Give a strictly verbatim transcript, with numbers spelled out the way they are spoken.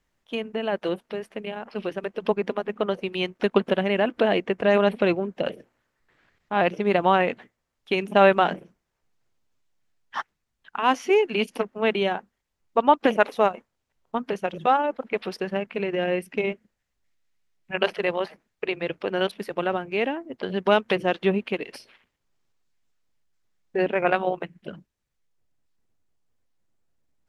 quién de las dos pues tenía supuestamente un poquito más de conocimiento de cultura general, pues ahí te trae unas preguntas. A ver si miramos a ver quién sabe más. Ah, sí, listo, ¿cómo diría? Vamos a empezar suave. Vamos a empezar suave porque pues usted sabe que la idea es que no nos tenemos primero, pues no nos pusimos la manguera. Entonces voy a empezar yo si quieres. Te regálame un momento.